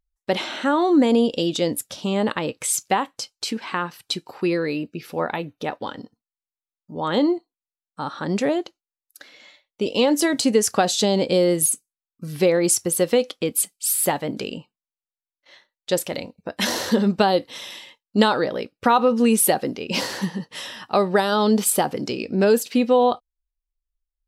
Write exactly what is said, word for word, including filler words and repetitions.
But how many agents can I expect to have to query before I get one? One? A hundred? The answer to this question is very specific. It's seventy. Just kidding, but, but not really. Probably seventy. Around seventy. Most people